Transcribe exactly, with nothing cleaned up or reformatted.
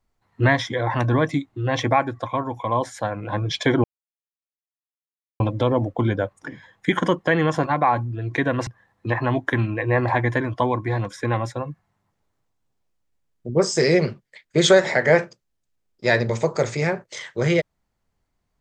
ماشي، احنا دلوقتي ماشي بعد التخرج خلاص هن- هنشتغل ونتدرب وكل ده. في خطط تاني مثلا ابعد من كده، مثلا ان احنا ممكن نعمل حاجة تاني نطور بيها نفسنا مثلا؟ بص ايه، في شويه حاجات يعني بفكر فيها، وهي